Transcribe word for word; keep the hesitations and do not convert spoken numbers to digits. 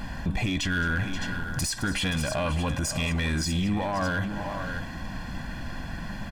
pager description of what this game is. You are